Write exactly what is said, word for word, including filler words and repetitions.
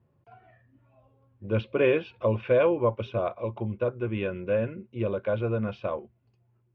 Després el feu va passar al comtat de Vianden i a la Casa de Nassau.